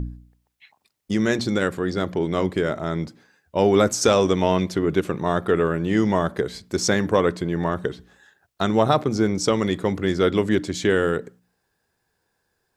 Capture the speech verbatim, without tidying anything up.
You mentioned there, for example, Nokia and, oh, let's sell them on to a different market or a new market, the same product to a new market. And what happens in so many companies, I'd love you to share